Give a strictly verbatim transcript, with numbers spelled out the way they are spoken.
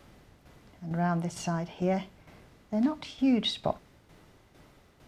And round this side here, they're not huge spots.